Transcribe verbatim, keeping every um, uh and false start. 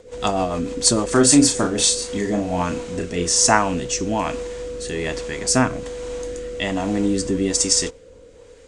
Um, so first things first, you're going to want the bass sound that you want. So you have to pick a sound. And I'm going to use the V S T six.